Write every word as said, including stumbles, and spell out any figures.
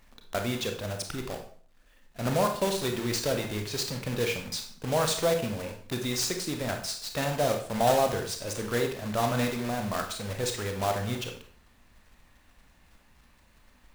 of Egypt and its people. And the more closely do we study the existing conditions, the more strikingly do these six events stand out from all others as the great and dominating landmarks in the history of modern Egypt.